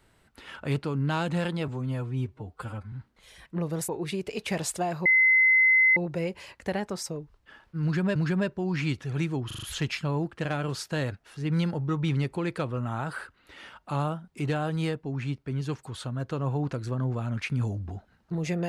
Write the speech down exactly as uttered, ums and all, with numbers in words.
A je to nádherně vonavý pokrm. Mluvil jsi použít i čerstvého houby. Které to jsou? Můžeme, můžeme použít hlívou střečnou, která roste v zimním období v několika vlnách, a ideálně je použít penězovku sametanohou, takzvanou vánoční houbu. Můžeme